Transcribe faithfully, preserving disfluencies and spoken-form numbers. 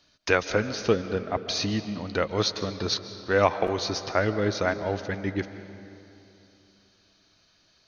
der Fenster in den Apsiden und der Ostwand des Querhauses teilweise ein aufwendige